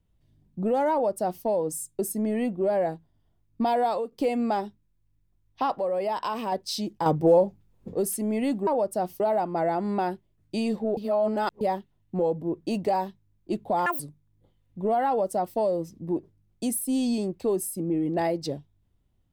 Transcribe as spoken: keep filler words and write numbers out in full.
Gurara Waterfalls, Osimiri Gurara, mara oke mma. Ha kpọrọ ya aha chi abụọ. Osimiri Gurara Waterfalls mara mma ịhụ ihe ọnụ ahịa ma ọ bụ ịga ịkụ azụ. Gurara Waterfalls bụ isi iyi nke osimiri Niger.